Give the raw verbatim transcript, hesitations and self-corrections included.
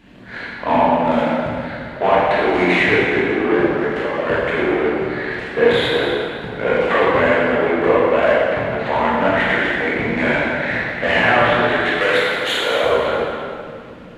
on uh, what we should do in regard to this uh, uh, program that we brought back from the foreign ministers meeting. Uh, the House has expressed themselves